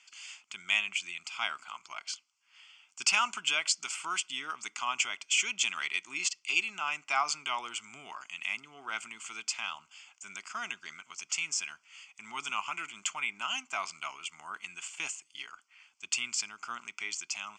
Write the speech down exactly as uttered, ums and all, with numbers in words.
to manage the entire complex. The town projects the first year of the contract should generate at least eighty-nine thousand dollars more in annual revenue for the town than the current agreement with the Teen Center, and more than one hundred twenty-nine thousand dollars more in the fifth year. The Teen Center currently pays the town